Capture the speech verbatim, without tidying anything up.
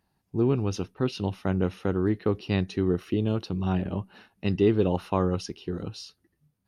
Lewin was a personal friend of Federico Cantu Rufino Tamayo and David Alfaro Siqueiros.